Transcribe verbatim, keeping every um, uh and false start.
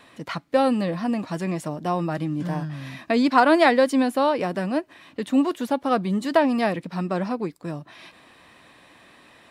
답변을 하는 과정에서 나온 말입니다. 음. 이 발언이 알려지면서 야당은 종북 주사파가 민주당이냐 이렇게 반발을 하고 있고요.